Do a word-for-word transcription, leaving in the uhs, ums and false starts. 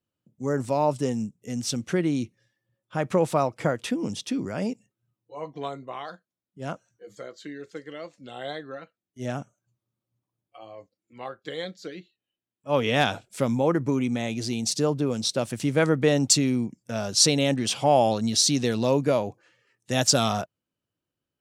were involved in, in some pretty high profile cartoons too, right? Well, Glenbar. Yeah. If that's who you're thinking of, Niagara. Yeah. Uh, Mark Dancy. Oh yeah. From Motor Booty magazine, still doing stuff. If you've ever been to uh, Saint Andrews Hall and you see their logo, that's a,